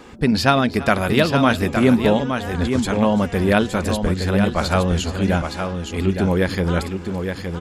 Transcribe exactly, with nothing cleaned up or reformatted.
Pensaban que tardaría algo más de tiempo en escuchar nuevo material tras despedirse el año pasado de su gira El último viaje de las